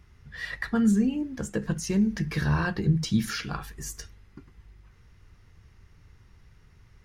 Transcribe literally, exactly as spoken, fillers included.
Kann man sehen, dass der Patient gerade im Tiefschlaf ist.